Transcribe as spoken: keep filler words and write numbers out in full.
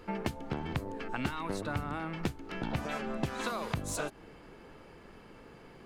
and now it's done. So, so